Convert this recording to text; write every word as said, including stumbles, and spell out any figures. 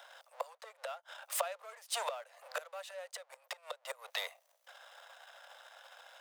बहुतेकदा फायब्रॉइड्सची वाढ गर्भाशयाच्या भिंतींमध्ये होते.